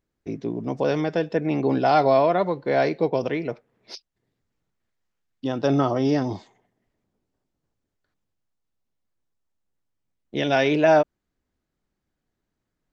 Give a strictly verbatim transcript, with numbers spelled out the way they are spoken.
Y tú no puedes meterte en ningún lago ahora porque hay cocodrilos. Y antes no habían. Y en la isla